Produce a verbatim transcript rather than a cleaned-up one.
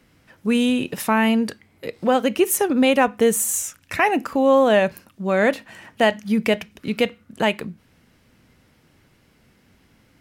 we find, well, the Gitsa made up this kind of cool uh, word that you get, you get like